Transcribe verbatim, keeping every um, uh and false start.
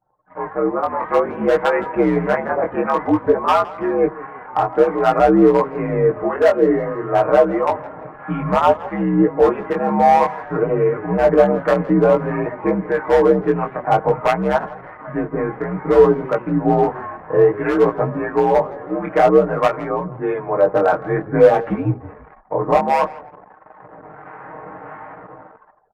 Nos saludamos hoy y ya sabéis que no hay nada que nos guste más que hacer la radio eh, fuera de la radio, y más si hoy tenemos eh, una gran cantidad de gente joven que nos acompaña desde el Centro Educativo eh, Grego San Diego, ubicado en el barrio de Moratalaz. Desde aquí os vamos